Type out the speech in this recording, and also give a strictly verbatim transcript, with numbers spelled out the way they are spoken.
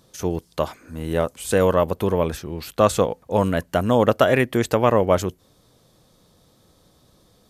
varovaisuutta. Ja seuraava turvallisuustaso on, että noudata erityistä varovaisuutta